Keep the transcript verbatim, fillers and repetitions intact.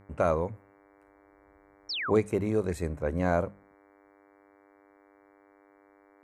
preguntado o he querido desentrañar